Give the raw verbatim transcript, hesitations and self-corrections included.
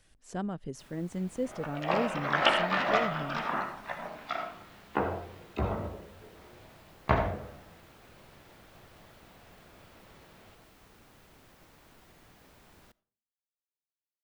Some of his friends insisted on raising that son for him.